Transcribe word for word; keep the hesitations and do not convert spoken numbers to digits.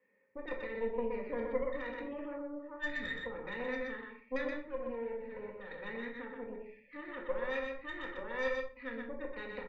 ผู้จัดการจริงๆเนี่ยเชิญคุณลูกค้าที่ห้องห้องอาหารก่อนได้นะคะนั่งชมวิวริมทะเลก่อนได้นะคะพอดีถ้าหากว่าถ้าหากว่าทางผู้จัดการกับ